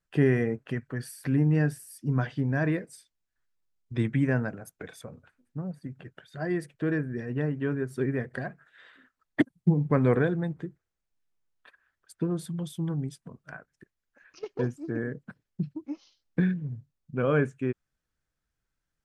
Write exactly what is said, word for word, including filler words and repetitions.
que, que pues líneas imaginarias dividan a las personas, ¿no? Así que pues, ay, es que tú eres de allá y yo de, soy de acá, cuando realmente pues todos somos uno mismo. Ah, Este, no, es que